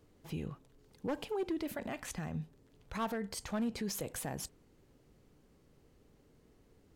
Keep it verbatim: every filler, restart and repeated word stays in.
you. What can we do different next time? Proverbs twenty-two six says,